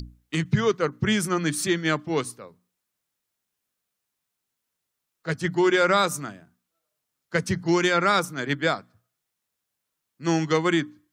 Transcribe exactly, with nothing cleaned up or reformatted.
И Петр, признанный всеми апостол. Категория разная. Категория разная, ребят. Но он говорит,